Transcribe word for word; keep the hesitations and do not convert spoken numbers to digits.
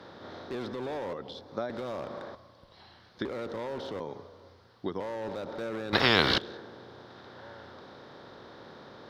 is the Lord's, thy God. The earth also, with all that therein is,